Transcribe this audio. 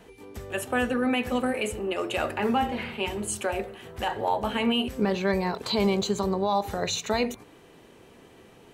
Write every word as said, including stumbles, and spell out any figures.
This part of the room makeover is no joke. I'm about to hand stripe that wall behind me. Measuring out ten inches on the wall for our stripes.